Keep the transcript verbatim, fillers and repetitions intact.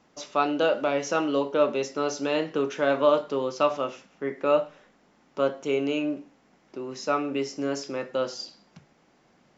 funded by some local businessmen to travel to South Africa pertaining to some business matters